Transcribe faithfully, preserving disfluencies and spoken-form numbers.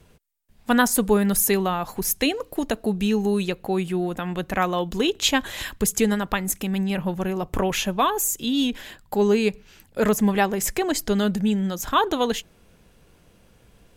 Вона з собою носила хустинку, таку білу, якою там витирала обличчя, постійно на панський манір говорила «проше вас», і коли розмовляла із кимось, то неодмінно згадувала,